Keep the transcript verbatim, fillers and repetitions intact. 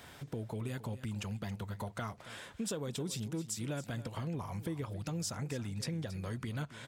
報告呢一個變種病毒嘅國家。咁世衛早前亦都指咧，病毒喺南非嘅豪登省嘅年青人裏邊咧，